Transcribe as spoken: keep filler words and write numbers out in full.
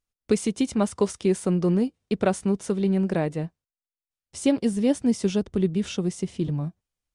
Посетить московские Сандуны и проснуться в Ленинграде. Всем известный сюжет полюбившегося фильма.